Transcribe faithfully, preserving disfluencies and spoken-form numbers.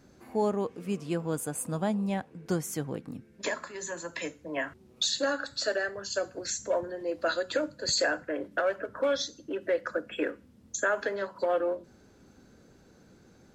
хору від його заснування до сьогодні. Дякую за запитання. Шлях Черемоша був сповнений багатьох досягнень, але також і викликів. Завдання хору